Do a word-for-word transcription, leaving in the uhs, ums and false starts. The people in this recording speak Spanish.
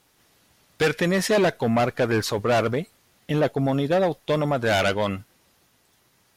Pertenece a la comarca del Sobrarbe, en la comunidad autónoma de Aragón.